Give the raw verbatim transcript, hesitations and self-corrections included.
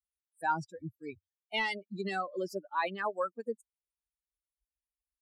faster and free. And, you know, Elizabeth, I now work with a